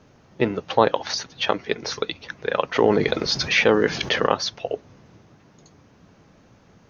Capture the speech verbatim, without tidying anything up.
In the play-offs of the Champions League, they are drawn against Sheriff Tiraspol.